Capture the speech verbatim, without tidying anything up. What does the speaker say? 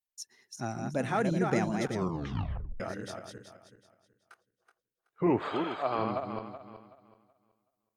Uh, but how do you balance daughters? Oof. Um,